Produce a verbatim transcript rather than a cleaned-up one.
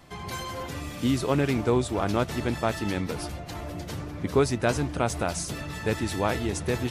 He is honoring those who are not even party members. Because he doesn't trust us, that is why he established